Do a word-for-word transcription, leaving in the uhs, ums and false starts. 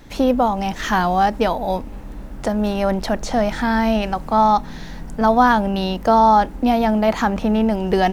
พี่บอกไงคะว่าเดี๋ยวจะมีเงินชดเชยให้แล้วก็ระหว่างนี้ก็เนี่ยยังได้ทำที่นี่หนึ่งเดือน